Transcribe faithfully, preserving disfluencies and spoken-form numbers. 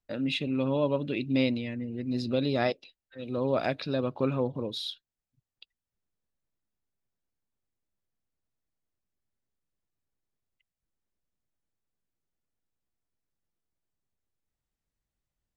مش اللي هو برضه ادمان يعني، بالنسبه لي عادي، اللي هو اكله باكلها وخلاص.